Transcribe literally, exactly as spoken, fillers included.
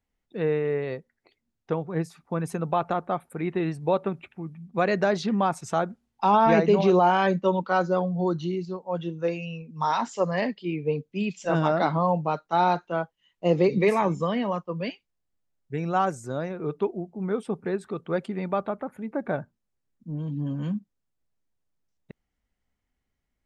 Estão fornecendo batata frita, eles botam, tipo, variedade de massa, sabe? E Ah, aí não. entendi lá. Então, no caso, é um rodízio onde vem massa, né? Que vem pizza, Aham, macarrão, batata. É, vem, vem isso. lasanha lá também? Vem lasanha. Eu tô, o, o meu surpreso que eu tô é que vem batata frita, cara. Uhum.